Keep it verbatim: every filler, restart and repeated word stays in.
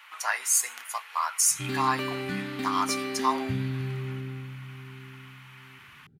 仔聖佛蘭士街公園打韆鞦。